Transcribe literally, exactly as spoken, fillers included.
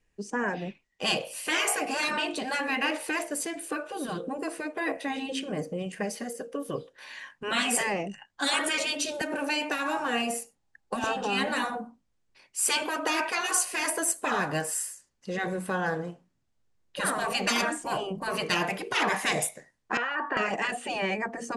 tu sabe? É, festa que realmente, na verdade, festa sempre foi para os outros, nunca foi para a gente mesmo. A gente faz festa para os outros. Mas É. antes a gente ainda aproveitava mais. Hoje em dia, Aham. não. Sem contar aquelas festas pagas. Você já ouviu falar, né? Que os Não, como convidados, o assim? convidado é que paga a festa. Ah, tá. Assim, é que a pessoa